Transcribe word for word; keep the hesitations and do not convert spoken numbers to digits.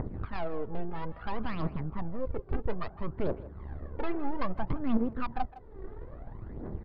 ไทยในงานเขาดาวน์สองพันยี่สิบที่จังหวัดภูเก็ตเรื่องนี้หลังจากที่นายวิพัฒน์